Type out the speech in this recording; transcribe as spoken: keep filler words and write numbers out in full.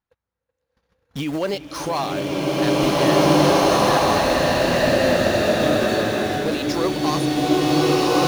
You wouldn't cry at the end when he drove off.